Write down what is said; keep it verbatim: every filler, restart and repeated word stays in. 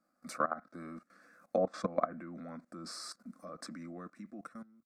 interactive. Also, I do want this uh, to be where people can